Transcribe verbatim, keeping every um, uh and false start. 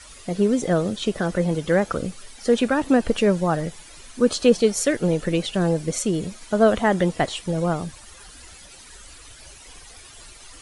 That he was ill she comprehended directly, so she brought him a pitcher of water, which tasted certainly pretty strong of the sea, although it had been fetched from the well.